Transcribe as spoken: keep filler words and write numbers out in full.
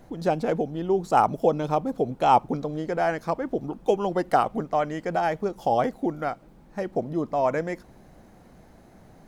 คุณชันชัยผมมีลูกสามคนนะครับให้ผมกราบคุณตรงนี้ก็ได้นะครับให้ผมก้มลงไปกราบคุณตอนนี้ก็ได้เพื่อขอให้คุณอ่ะให้ผมอยู่ต่อได้ไหม